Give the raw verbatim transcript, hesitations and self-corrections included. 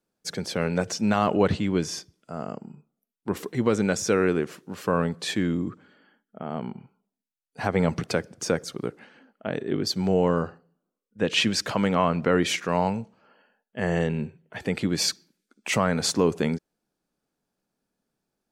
is concerned, that's not what he was. Um, refer- he wasn't necessarily f- referring to um, having unprotected sex with her. I, it was more that she was coming on very strong, and I think he was trying to slow things